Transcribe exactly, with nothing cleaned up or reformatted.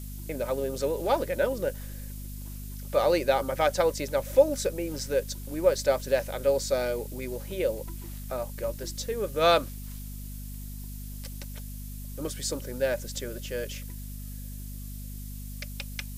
Even though Halloween was a little while ago now, wasn't it? But I'll eat that. My vitality is now full, so it means that we won't starve to death, and also we will heal. Oh god, there's two of them. There must be something there if there's two at the church.